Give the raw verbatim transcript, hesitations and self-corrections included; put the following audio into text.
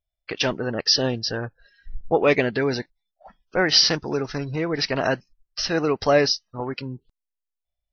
get jumped to the next scene. So what we're going to do is a very simple little thing here. We're just going to add two little players, or we can